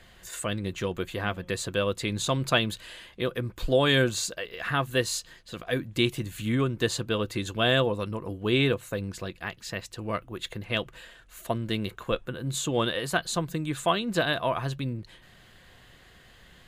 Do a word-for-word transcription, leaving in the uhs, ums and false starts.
finding a job if you have a disability. And sometimes, you know, employers have this sort of outdated view on disability as well, or they're not aware of things like access to work, which can help funding equipment and so on. Is that something you find, or has been